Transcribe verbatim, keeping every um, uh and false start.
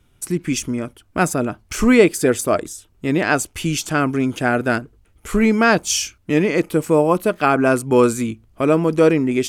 اصلی پیش میاد. مثلا pre exercise یعنی از پیش تمرین کردن، pre match یعنی اتفاقات قبل از بازی. حالا ما داریم دیگه